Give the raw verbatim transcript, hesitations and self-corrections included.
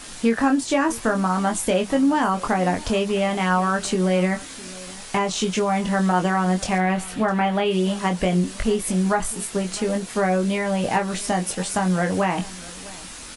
"Here comes Jasper, Mama, safe and well," cried Octavia an hour or two later, as she joined her mother on the terrace, where my lady had been pacing restlessly to and fro nearly ever since her son rode away.